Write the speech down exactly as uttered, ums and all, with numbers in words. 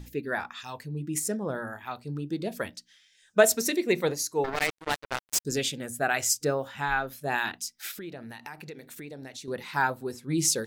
figure out how can we be similar or how can we be different. But specifically for the school, what I like about this position is that I still have that freedom, that academic freedom that you would have with research.